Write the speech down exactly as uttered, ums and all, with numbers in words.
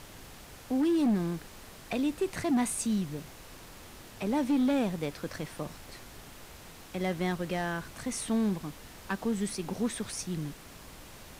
Oui et non. Elle était très massive. Elle avait l'air d'être très forte. Elle avait un regard très sombre à cause de ses gros sourcils.